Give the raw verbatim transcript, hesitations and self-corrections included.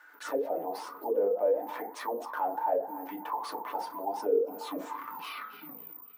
Syphilis oder bei Infektionskrankheiten wie Toxoplasmose zufügen.